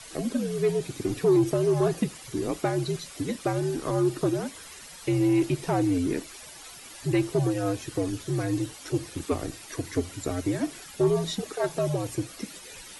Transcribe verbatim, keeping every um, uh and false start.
Ya bu tabii benim fikrim. Çoğu insan romantik diyor. Bence hiç değil. Ben Avrupa'da e, İtalya'yı, Decoma'ya aşık olmuştum. Bence çok güzel. Çok çok güzel bir yer. Onun dışında Prag'dan bahsettik.